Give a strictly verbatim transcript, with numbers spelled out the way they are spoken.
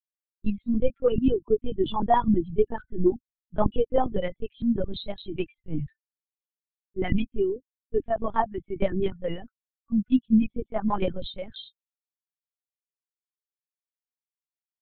Ils sont déployés aux côtés de gendarmes du département, d'enquêteurs de la section de recherche et d'experts. La météo, peu favorable ces dernières heures, complique nécessairement les recherches,